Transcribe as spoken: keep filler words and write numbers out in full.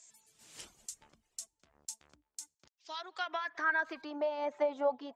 फारुखाबाद थाना सिटी में एसएचओ की